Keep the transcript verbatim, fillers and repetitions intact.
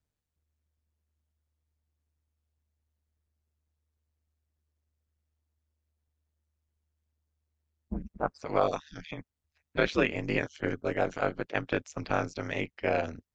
That's well, I mean, especially Indian food. Like I've I've attempted sometimes to make uh,